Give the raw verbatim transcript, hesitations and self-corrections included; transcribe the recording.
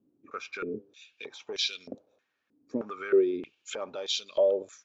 Christian expression from the very foundation of